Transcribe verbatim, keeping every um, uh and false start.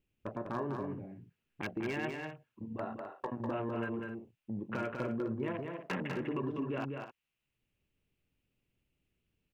berapa tahun kan. Artinya pembangunan karakter buildnya itu bagus juga.